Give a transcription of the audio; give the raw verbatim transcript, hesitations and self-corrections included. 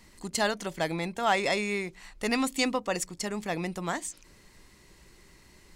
escuchar otro fragmento? ¿Hay, hay, ¿Tenemos tiempo para escuchar un fragmento más?